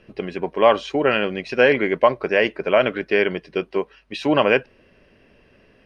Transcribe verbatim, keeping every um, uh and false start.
laenutamise populaarsus suurenenud ning seda eelkõige pankade jäikade laenukriteeriumite tõttu, mis suunavad ette